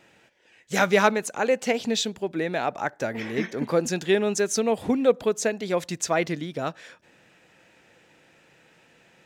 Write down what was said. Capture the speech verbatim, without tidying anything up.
Ja, wir haben jetzt alle technischen Probleme ab acta gelegt und konzentrieren uns jetzt nur noch hundertprozentig auf die zweite Liga.